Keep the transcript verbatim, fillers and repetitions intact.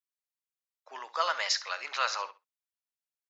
Col·locar la mescla dins les al...